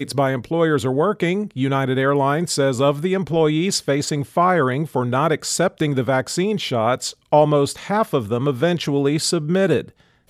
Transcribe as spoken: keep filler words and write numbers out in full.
by employers are working. United Airlines says of the employees facing firing for not accepting the vaccine shots, almost half of them eventually submitted.